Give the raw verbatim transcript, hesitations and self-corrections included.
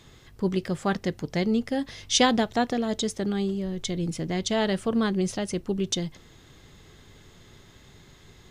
publică foarte puternică și adaptată la aceste noi cerințe. De aceea, reforma administrației publice